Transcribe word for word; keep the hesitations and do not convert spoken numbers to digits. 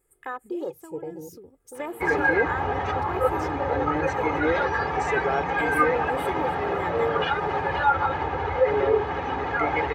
काफी अच्छी रही। वैसे तो आपने बहुत सारी मूवी देखी है ना, ऐसे में ये समझ नहीं आता है